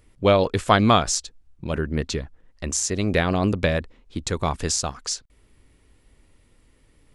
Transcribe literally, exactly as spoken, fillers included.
"Well, if I must," muttered Mitya, and sitting down on the bed, he took off his socks.